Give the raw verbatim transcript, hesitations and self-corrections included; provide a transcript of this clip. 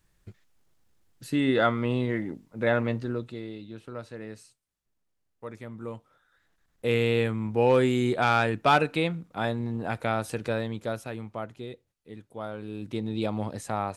Sí, a mí realmente lo que yo suelo hacer es, por ejemplo, eh, voy al parque, en- acá cerca de mi casa hay un parque, el cual tiene, digamos, esas